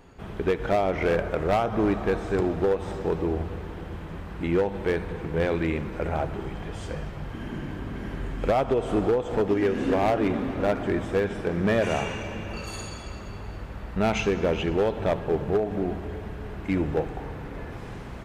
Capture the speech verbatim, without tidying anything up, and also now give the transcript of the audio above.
gde kaže radujte se u Gospodu i opet velim radujte se. Radost u Gospodu je u stvari, braćo i sestre, mera našega života po Bogu i u Bogu.